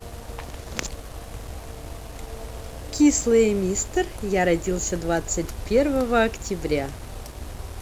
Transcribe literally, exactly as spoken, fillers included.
кислое мистер я родился двадцать первого октября